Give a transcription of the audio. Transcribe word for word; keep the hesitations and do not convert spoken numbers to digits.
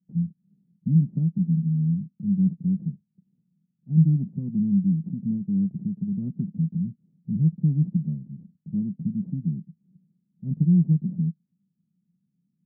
Human Factors Engineering, and Just Filter. I'm David Kelvin, M D, Chief Medical Officer for the Doctors Company and Healthcare Risk Advisors, part of P D C Group. On today's episode,